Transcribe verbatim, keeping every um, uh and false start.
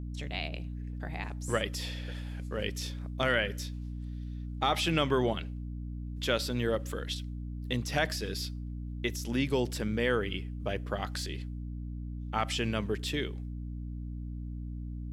yesterday, perhaps. Right, right. All right. Option number one. Justin, you're up first. In Texas, it's legal to marry by proxy. Option number two.